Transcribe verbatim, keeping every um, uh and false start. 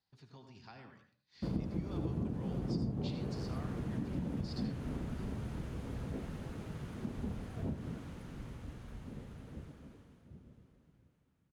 difficulty hiring. If you have open roles, chances are you're feeling this too.